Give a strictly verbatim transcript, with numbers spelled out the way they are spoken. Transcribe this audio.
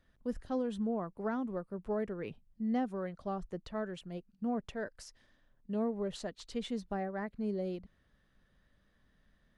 with colors more, groundwork or broidery, never in cloth that Tartars make, nor Turks, nor were such tissues by Arachne laid.